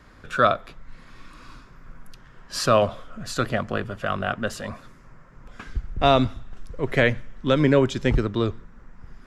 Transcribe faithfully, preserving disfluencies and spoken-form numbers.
truck. So I still can't believe I found that missing. Um, okay, let me know what you think of the blue.